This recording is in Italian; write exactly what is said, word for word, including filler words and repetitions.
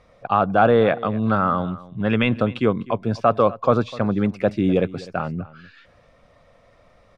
a dare una, un elemento, anch'io ho pensato a cosa ci siamo dimenticati di dire quest'anno.